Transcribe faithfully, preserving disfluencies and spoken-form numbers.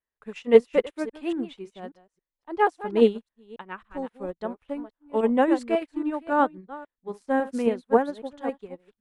"Cushion is fit for a king," she said. "And as for me, an apple for a dumpling, or a nosegay from your garden, will serve me as well as what I give."